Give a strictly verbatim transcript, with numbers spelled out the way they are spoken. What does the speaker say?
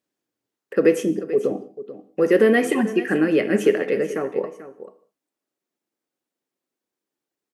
特别亲子互动。我觉得那象棋可能也能起到这个效果。